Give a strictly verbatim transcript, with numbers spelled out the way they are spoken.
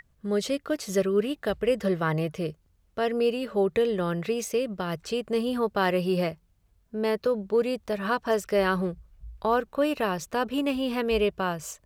मुझे कुछ ज़रूरी कपड़े धुलवाने थे पर मेरी होटल लॉन्ड्री से बातचीत नहीं हो पा रही है। मैं तो बुरी तरह फँस गया हूँ और कोई रास्ता भी नहीं है मेरे पास।